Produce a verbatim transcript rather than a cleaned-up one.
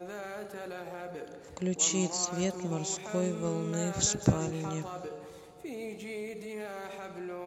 включить свет морской волны в спальне